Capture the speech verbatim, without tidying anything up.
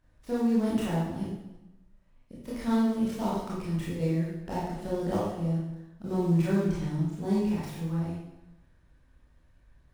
for we went traveling. If the kindly, thoughtful country there, back of Philadelphia, among the German towns, Lancaster way.